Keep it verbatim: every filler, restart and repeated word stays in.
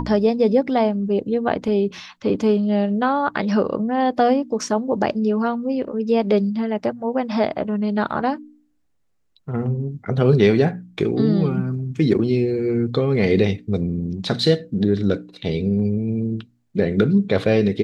thời gian giờ giấc làm việc như vậy thì thì thì nó ảnh hưởng ờ, tới cuộc sống của bạn nhiều không, ví dụ gia đình hay là các mối quan hệ đồ này nọ đó? Ờ, ảnh hưởng nhiều chứ, kiểu ờ, Ừ. ví dụ như có ngày đây mình sắp xếp lịch hẹn đèn đúng cà phê này